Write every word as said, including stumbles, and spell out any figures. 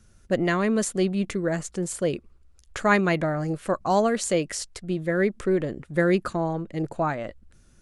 But now I must leave you to rest and sleep. Try, my darling, for all our sakes, to be very prudent, very calm and quiet.